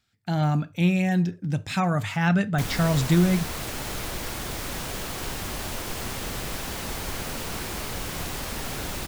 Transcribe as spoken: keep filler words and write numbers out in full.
um, and The Power of Habit by Charles Duhigg.